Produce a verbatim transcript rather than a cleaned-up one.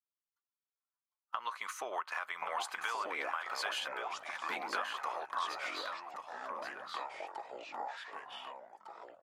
I'm looking forward to having more stability in my position, being done with the whole process.